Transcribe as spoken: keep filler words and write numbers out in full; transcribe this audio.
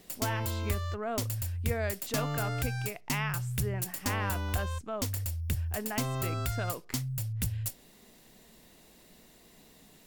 slash your throat. You're a joke, I'll kick your ass, then have a smoke, a nice big toke.